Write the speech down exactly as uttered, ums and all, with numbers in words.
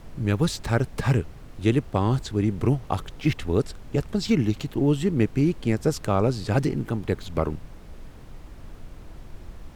مےٚ ؤژھ تھرٕ تھرٕ ییٚلہ پانژھ ؤری برٛونٛہہ اکھ چٹھۍ وٲژ یتھ منز یہ لیکھتھ اوس ز مےٚ پیٚیہ کینژس کالس زیادٕ انکم ٹیکس برن۔